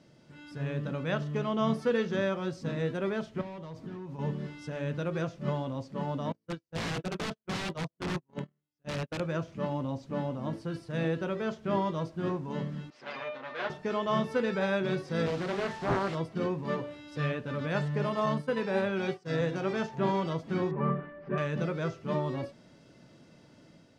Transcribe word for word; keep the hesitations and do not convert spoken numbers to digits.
C'est à l'auberge que l'on danse légère, c'est à l'auberge que l'on danse nouveau, c'est à l'auberge que l'on danse, l'on danse, c'est à l'auberge que l'on danse nouveau, c'est à l'auberge que l'on danse, l'on danse, c'est à l'auberge que l'on danse nouveau, c'est à l'auberge que l'on danse les belles, c'est à l'auberge que l'on danse nouveau, c'est à l'auberge que l'on danse les belles, c'est à l'auberge que l'on danse nouveau, c'est à l'auberge que l'on danse.